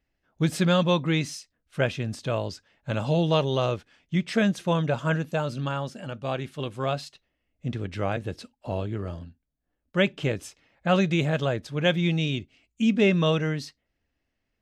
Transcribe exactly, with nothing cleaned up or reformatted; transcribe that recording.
With some elbow grease, fresh installs, and a whole lot of love, you transformed one hundred thousand miles and a body full of rust into a drive that's all your own. Brake kits, L E D headlights, whatever you need, eBay Motors